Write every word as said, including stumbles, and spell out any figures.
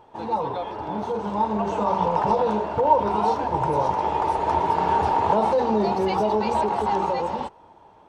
Myślę, że mamy już tam prawie połowę zawodników była. Następnych zawodników, którzy zawodników.